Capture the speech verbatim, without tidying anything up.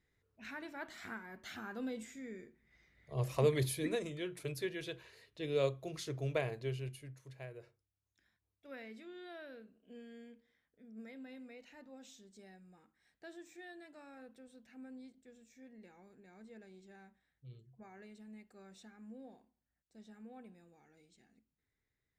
哈利法塔塔都没去。啊，他都没去，那你就纯粹就是这个公事公办，就是去出差的。对，就是嗯，没没没太多时间嘛。但是去那个就是他们一就是去了了解了一下，嗯。玩了一下那个沙漠，在沙漠里面玩了一下。